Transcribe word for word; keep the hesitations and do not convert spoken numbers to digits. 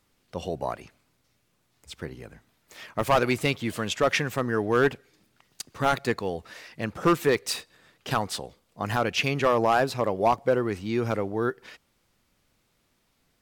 the whole body. Let's pray together. Our Father, we thank you for instruction from your word, practical and perfect counsel on how to change our lives, how to walk better with you, how to work